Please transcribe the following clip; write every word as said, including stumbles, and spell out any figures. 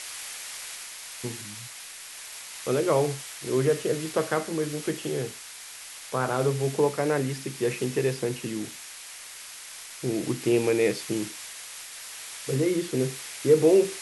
Uhum. Pô, legal. Eu já tinha visto a capa, mas nunca tinha parado. Eu vou colocar na lista aqui. Achei interessante o, o, o tema, né? Assim. Mas é isso, né? E é bom.